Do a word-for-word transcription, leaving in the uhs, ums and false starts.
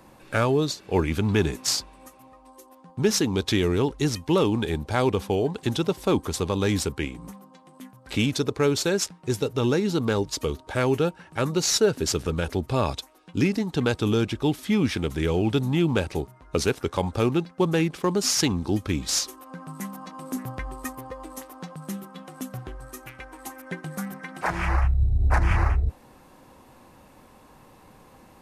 hours, or even minutes. Missing material is blown in powder form into the focus of a laser beam. Key to the process is that the laser melts both powder and the surface of the metal part, leading to metallurgical fusion of the old and new metal, as if the component were made from a single piece.